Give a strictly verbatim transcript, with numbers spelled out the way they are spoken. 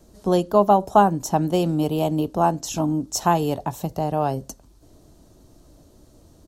Ble gofal plant am ddim i rieni blant rhwng tair a phedair oed.